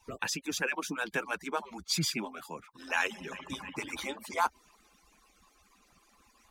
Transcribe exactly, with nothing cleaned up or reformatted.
Así que usaremos una alternativa muchísimo mejor. La I O, inteligencia